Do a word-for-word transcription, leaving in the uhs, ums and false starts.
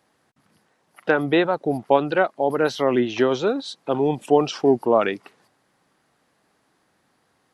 També va compondre obres religioses amb un fons folklòric.